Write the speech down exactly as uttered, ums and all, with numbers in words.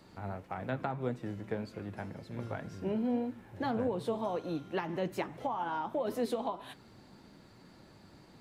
拿来发言，但大部分其实跟设计太没有什么关系。嗯哼，那如果说吼以懒得讲话啦，或者是说吼。